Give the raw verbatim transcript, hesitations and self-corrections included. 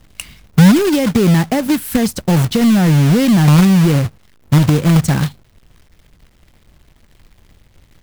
New Year Day na every first of January wey na New Year we dey enter.